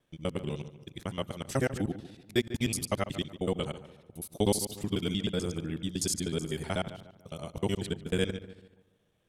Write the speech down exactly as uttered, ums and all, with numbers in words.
of course, through the leaders and the releases that they had, uh,